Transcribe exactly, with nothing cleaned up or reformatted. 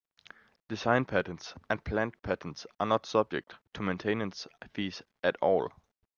Design patents and plant patents are not subject to maintenance fees at all.